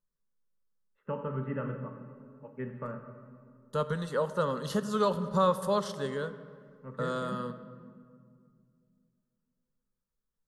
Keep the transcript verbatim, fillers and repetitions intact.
Ich glaube, da wird jeder mitmachen. Auf jeden Fall. Da bin ich auch der Meinung. Ich hätte sogar auch ein paar Vorschläge. Okay. Äh,